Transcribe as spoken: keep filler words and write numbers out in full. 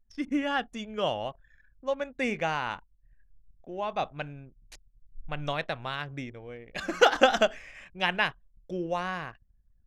เชี่ยจริงเหรอโรแมนติกอ่ะกูว่าแบบมันมันน้อยแต่มากดีนะเว้ยงั้นน่ะกูว่า